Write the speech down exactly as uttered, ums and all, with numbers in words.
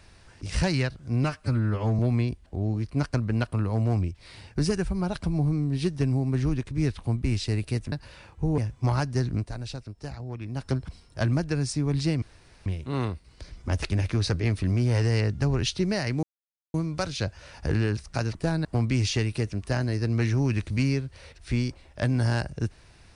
يخير النقل العمومي ويتنقل بالنقل العمومي. وزاد فما رقم مهم جدا هو مجهود كبير تقوم به الشركات، هو معدل نتاع النشاط نتاعه هو النقل المدرسي والجامعي. معناتها كي نحكيو سبعين بالمئة هذا دور اجتماعي مهم برشا. القاعدة نتاعنا تقوم به الشركات نتاعنا اذا مجهود كبير في انها